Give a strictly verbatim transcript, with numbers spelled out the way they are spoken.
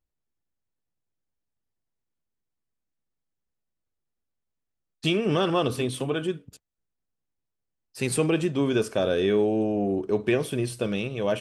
Sim, mano, mano, sem sombra de, sem sombra de dúvidas, cara. Eu, eu penso nisso também. Eu acho